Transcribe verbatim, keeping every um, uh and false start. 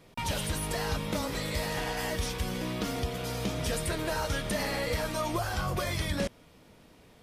Just a step on the edge, just another day in the world we live.